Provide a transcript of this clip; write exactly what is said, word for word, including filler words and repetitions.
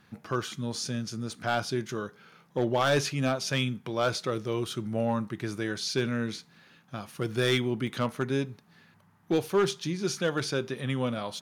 personal sins in this passage, or or why is he not saying, blessed are those who mourn because they are sinners, uh, for they will be comforted? Well, first, Jesus never said to anyone else,